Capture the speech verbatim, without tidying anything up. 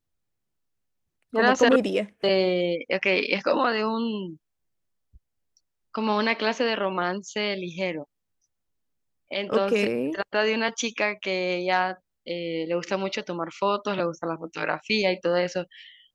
Quiero ¿Cómo, hacer cómo iría? de, ok, es como de un, como una clase de romance ligero. Ok, Entonces, trata de una chica que ya eh, le gusta mucho tomar fotos, le gusta la fotografía y todo eso.